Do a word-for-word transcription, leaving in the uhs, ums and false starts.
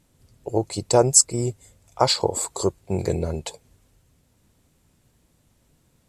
Rokitansky-Aschoff-Krypten genannt.